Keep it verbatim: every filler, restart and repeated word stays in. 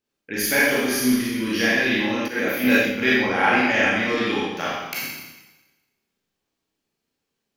Rispetto a questi ultimi due generi, inoltre, la fila di premolari era meno ridotta.